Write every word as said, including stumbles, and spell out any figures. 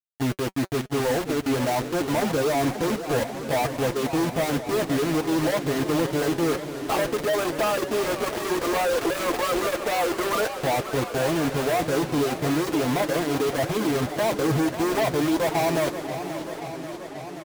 The fifty-six-year-old will be announced Monday on Facebook. Fox was a three-time champion with the Los Angeles Lakers. I think y'all excited to see what's up here with the Lions now, but we're excited doing it. Fox was born in Toronto to a Canadian mother and a Bahamian father who grew up in the Bahamas.